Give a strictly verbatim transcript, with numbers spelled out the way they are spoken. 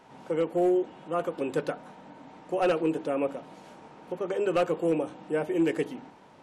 kaga ko za ka kuntata ko ana kuntata maka ko kaga inda za ka koma ya fi inda kake